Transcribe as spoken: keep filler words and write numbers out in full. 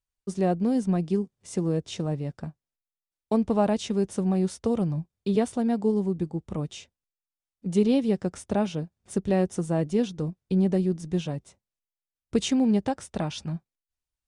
Возле одной из могил силуэт человека. Он поворачивается в мою сторону, и я, сломя голову, бегу прочь. Деревья, как стражи, цепляются за одежду и не дают сбежать. Почему мне так страшно?